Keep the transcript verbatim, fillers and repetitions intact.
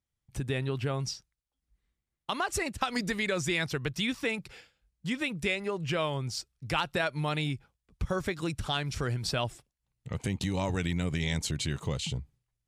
to Daniel Jones? I'm not saying Tommy DeVito's the answer, but do you think do you think Daniel Jones got that money perfectly timed for himself? I think you already know the answer to your question.